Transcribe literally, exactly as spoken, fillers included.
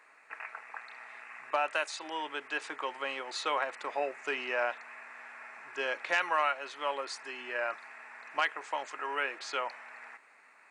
But that's a little bit difficult when you also have to hold the uh, the camera as well as the uh, microphone for the rig. So